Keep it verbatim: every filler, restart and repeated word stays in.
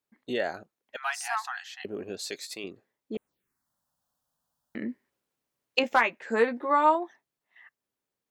Yeah, and my dad so, started shaving when he was sixteen. Yeah. If I could grow,